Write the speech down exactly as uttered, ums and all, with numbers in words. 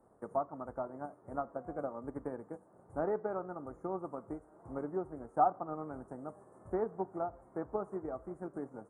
பார்க்க மறக்காதீங்க. ஏன்னா தட்டுக்கடை வந்துகிட்டே இருக்கு. நிறைய பேர் வந்து நம்ம ஷோஸை பத்தி உங்க ரிவ்யூஸ் நீங்க ஷேர் பண்ணணும்னு நினைச்சீங்கன்னா ஃபேஸ்புக்ல பெப்பர்ஸ் டிவி அஃபீஷியல் பேஜ்ல